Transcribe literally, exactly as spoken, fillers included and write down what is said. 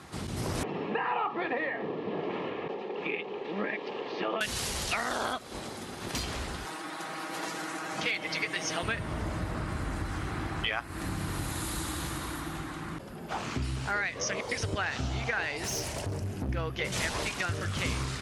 Not up in here! Get wrecked, son. Uh. Okay, did you get this helmet? Yeah. Alright, so here's the plan. You guys go get everything done for Kate.